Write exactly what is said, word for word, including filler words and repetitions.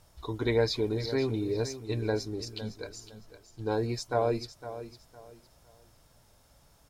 Congregaciones reunidas en las mezquitas, nadie estaba dispuesto.